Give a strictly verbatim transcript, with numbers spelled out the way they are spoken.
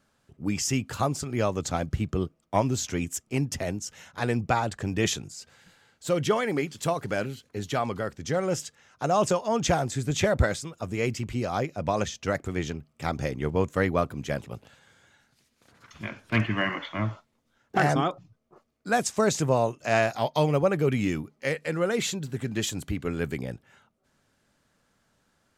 We see constantly all the time people on the streets in tents and in bad conditions. So joining me to talk about it is John McGurk, the journalist, and also Owen Chance, who's the chairperson of the A T P I Abolish Direct Provision campaign. You're both very welcome, gentlemen. Yeah, thank you very much, Niall. Thanks, um, Niall. Let's first of all, uh, Owen, I want to go to you. In relation to the conditions people are living in,